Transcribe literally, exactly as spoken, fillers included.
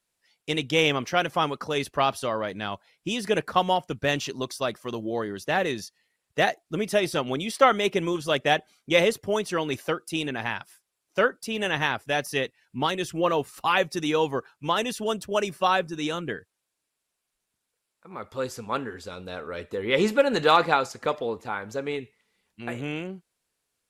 in a game. I'm trying to find what Klay's props are right now. He's going to come off the bench, it looks like, for the Warriors. That is, that. let me tell you something. When you start making moves like that, yeah, his points are only thirteen and a half. thirteen and a half, that's it. Minus one oh five to the over. Minus one twenty-five to the under. I might play some unders on that right there. Yeah, he's been in the doghouse a couple of times. I mean, mm-hmm.